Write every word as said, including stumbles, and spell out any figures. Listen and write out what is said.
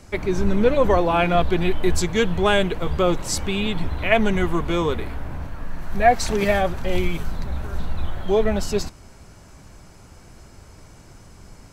Is in the middle of our lineup, and it, it's a good blend of both speed and maneuverability. Next, we have a Wilderness System